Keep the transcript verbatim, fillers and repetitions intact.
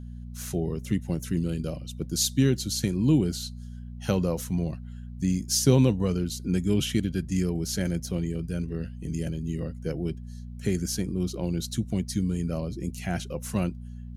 for three point three million dollars. But the Spirits of Saint Louis held out for more. The Silna brothers negotiated a deal with San Antonio, Denver, Indiana, New York that would pay the Saint Louis owners two point two million dollars in cash up front